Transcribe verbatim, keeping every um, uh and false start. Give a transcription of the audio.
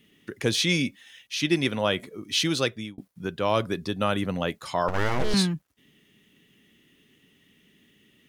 because she she didn't even like she was like the the dog that did not even like car rides. Mm.